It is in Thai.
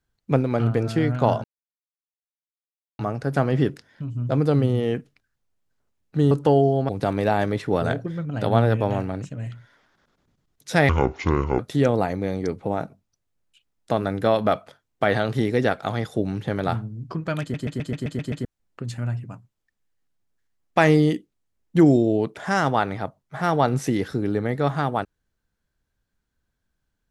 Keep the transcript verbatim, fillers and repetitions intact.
มัน มัอ่นเป็นชื่อเกาะามั้งถ้าจำไม่ผิด อือฮึแล้วมันจะมีอือฮึมีโตมาผมจำไม่ได้ไม่ชัวร์โอ้แล้วคุณไปมาหลายเมืแต่ว่าน่าองเลยนะจะประมาณนั้นใช่ไหมใช่ครับใช่ครับเที่ยวหลายเมืองอยู่เพราะว่าตอนนั้นก็แบบไปทั้งทีก็อยากเอาให้คุ้มใช่ไหมล่ะอืมคุณไปมากี่กี่กี่กี่กี่กี่กี่กี่คุณใช้เวลากี่วันไปอยู่ห้าวันครับห้าวันสี่คืนหรือไม่ก็ห้าวัน